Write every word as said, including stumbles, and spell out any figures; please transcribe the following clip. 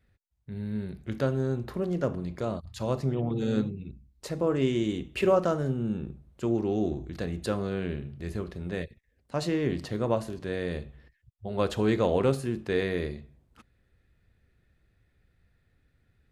음, 일단은 토론이다 보니까 저 같은 경우는 체벌이 필요하다는 쪽으로 일단 입장을 내세울 텐데 사실 제가 봤을 때 뭔가 저희가 어렸을 때